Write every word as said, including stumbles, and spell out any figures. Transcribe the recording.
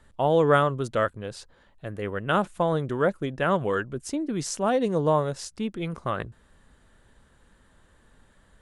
All around was darkness, and they were not falling directly downward, but seemed to be sliding along a steep incline.